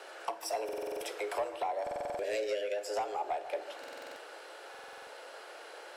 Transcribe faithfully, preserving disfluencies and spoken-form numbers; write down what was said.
ob es eine gültige Grundlage für mehrjährige Zusammenarbeit gibt.